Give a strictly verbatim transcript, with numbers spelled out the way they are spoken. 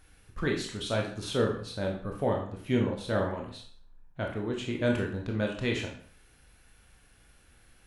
The priest recited the service and performed the funeral ceremonies, after which he entered into meditation.